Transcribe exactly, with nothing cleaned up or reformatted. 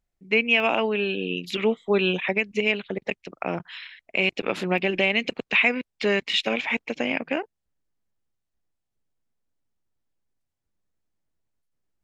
الدنيا بقى والظروف والحاجات دي هي اللي خلتك تبقى آه، تبقى في المجال ده؟ يعني انت كنت حابب ت- تشتغل في حتة تانية او كده؟